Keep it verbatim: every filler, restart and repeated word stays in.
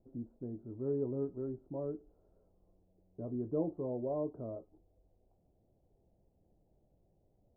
These snakes are very alert, very smart. Now the adults are all wild caught.